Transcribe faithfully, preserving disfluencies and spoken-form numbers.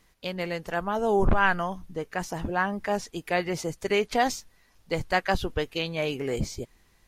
En el entramado urbano, de casas blancas y calles estrechas, destaca su pequeña iglesia.